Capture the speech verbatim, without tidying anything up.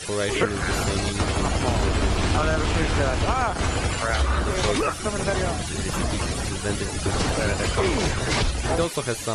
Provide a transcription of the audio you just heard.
Operation is descending. I'll never push that. Ah! Crap. It also has some